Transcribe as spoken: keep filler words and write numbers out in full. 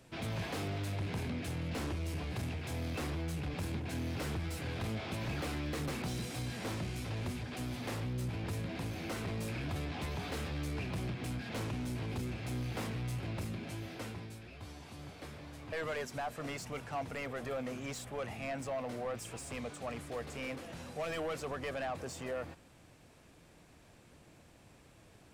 Hey everybody, it's Matt from Eastwood Company. We're doing the Eastwood Hands-On Awards for SEMA twenty fourteen. One of the awards that we're giving out this year